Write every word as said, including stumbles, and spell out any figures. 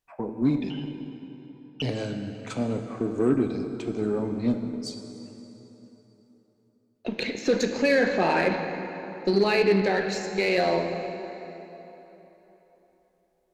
what we did and kind of perverted it to their own ends. Okay, so to clarify, the light and dark scale